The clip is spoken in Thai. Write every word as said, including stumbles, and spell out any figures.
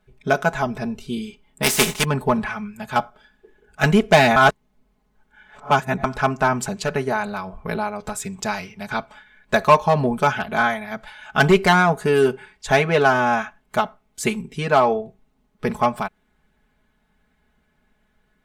แล้วก็ทำทันทีในสิ่งที่มันควรทำนะครับอันที่แปดปากการทำทำตามสัญชาตญาณเราเวลาเราตัดสินใจนะครับแต่ก็ข้อมูลก็หาได้นะครับอันที่เก้าคือใช้เวลากับสิ่งที่เราเป็นความฝัน